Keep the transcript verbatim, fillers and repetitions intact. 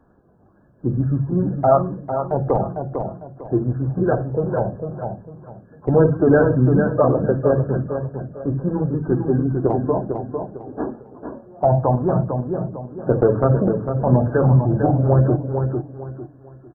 C'est difficile à, à entendre, c'est difficile à comprendre. Comment est-ce que là, tu là par la personne, et qui nous dit que celui qui remporte, entend bien, entend bien, ça peut être un peu, on en fait beaucoup moins que, moins que, moins que.